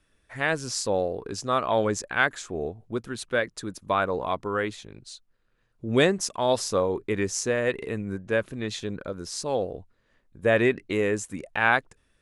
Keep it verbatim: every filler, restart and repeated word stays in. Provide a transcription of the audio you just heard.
has a soul is not always actual with respect to its vital operations. Whence also it is said in the definition of the soul that it is the act